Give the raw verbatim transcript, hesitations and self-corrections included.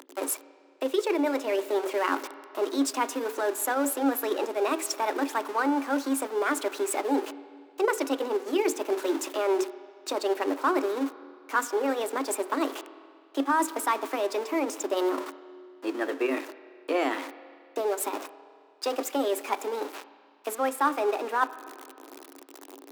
They featured a military theme throughout, and each tattoo flowed so seamlessly into the next that it looked like one cohesive masterpiece of ink. It must have taken him years to complete, and, judging from the quality, cost nearly as much as his bike. He paused beside the fridge and turned to Daniel. Need another beer? Yeah. Daniel said. Jacob's gaze cut to me. His voice softened and dropped.